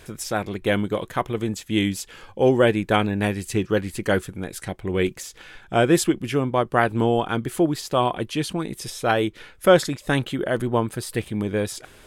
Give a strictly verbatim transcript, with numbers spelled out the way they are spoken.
for the saddle again. We've got a couple of interviews already done and edited, ready to go for the next couple of weeks. Uh, this week we're joined by Brad Moore, and before we start, I just wanted to say, firstly, thank you everyone for sticking with us.